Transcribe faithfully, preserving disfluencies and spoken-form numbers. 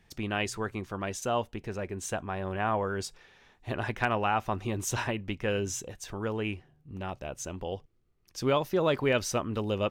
It's be nice working for myself because I can set my own hours. And I kind of laugh on the inside because it's really not that simple. So we all feel like we have something to live up